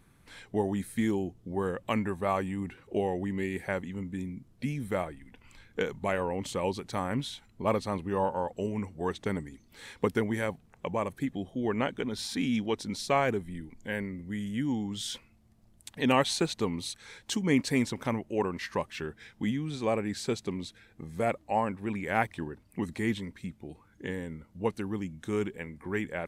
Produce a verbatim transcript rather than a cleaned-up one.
where we feel we're undervalued, or we may have even been devalued uh, by our own selves at times. A lot of times we are our own worst enemy. But then we have a lot of people who are not going to see what's inside of you, and we use in our systems to maintain some kind of order and structure. We use a lot of these systems that aren't really accurate with gauging people and what they're really good and great at